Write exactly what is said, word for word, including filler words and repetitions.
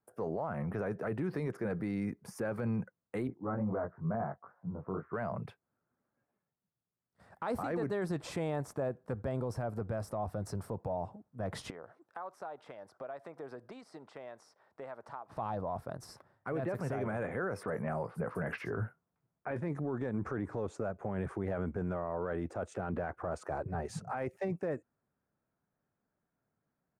the line, because I, I do think it's going to be seven, eight running backs max in the first round. I think I that would, there's a chance that the Bengals have the best offense in football next year. Outside chance, but I think there's a decent chance they have a top five offense. I would That's definitely exciting. take them ahead of Harris right now for next year. I think we're getting pretty close to that point if we haven't been there already. Touchdown, Dak Prescott. Nice. I think that